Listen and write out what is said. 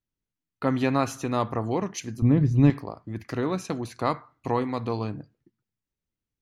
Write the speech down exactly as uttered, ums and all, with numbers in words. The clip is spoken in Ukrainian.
Кам'яна стіна праворуч від них зникла, відкрилася вузька пройма долини.